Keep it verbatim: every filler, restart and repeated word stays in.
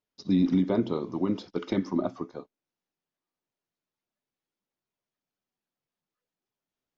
the levanter, the wind that came from Africa.